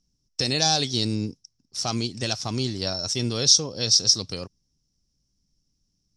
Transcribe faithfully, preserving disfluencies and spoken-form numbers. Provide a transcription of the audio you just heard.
tener a alguien fami- de la familia haciendo eso es, es lo peor.